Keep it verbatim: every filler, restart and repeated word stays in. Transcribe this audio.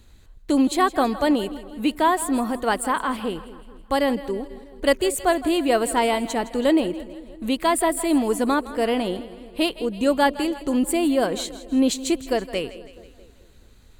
तुमच्या कंपनीत विकास महत्त्वाचा आहे, परंतु प्रतिस्पर्धी व्यवसायांच्या तुलनेत विकासाचे मोजमाप करणे हे उद्योगातील तुमचे यश निश्चित करते.